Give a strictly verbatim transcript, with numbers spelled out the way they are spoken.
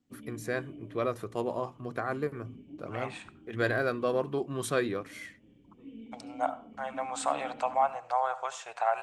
في إنسان اتولد في طبقة متعلمة، تمام. ماشي. البني آدم ده برضو مسير. لا، مع إنه مسير طبعا إن هو يخش يتعلم